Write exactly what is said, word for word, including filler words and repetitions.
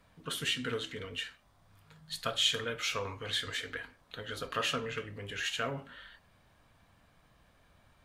po prostu siebie rozwinąć, stać się lepszą wersją siebie. Także zapraszam, jeżeli będziesz chciał.